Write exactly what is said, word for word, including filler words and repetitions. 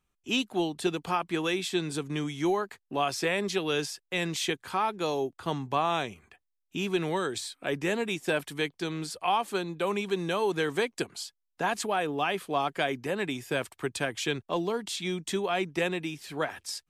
equal to the populations of New York, Los Angeles, and Chicago combined. Even worse, identity theft victims often don't even know they're victims. That's why LifeLock Identity Theft Protection alerts you to identity threats,